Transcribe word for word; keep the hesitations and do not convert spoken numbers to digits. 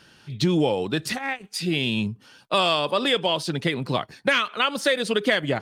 duo, the tag team of Aaliyah Boston and Caitlin Clark. Now, and I'm gonna say this with a caveat.